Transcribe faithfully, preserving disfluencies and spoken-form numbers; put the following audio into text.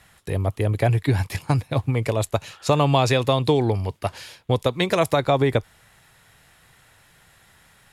En mä tiedä, mikä nykyään tilanne on, minkälaista sanomaa sieltä on tullut, mutta, mutta minkälaista aikaa viikat?